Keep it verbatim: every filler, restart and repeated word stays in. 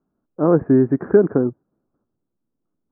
Ah ouais, c'est c'est cruel quand même.